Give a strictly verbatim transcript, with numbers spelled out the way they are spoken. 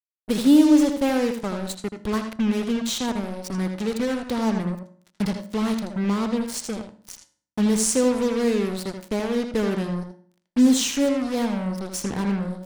But here was a fairy forest with black moving shadows and a glitter of diamond and a flight of marble steps, and the silver roofs of fairy buildings and the shrill yells of some animals.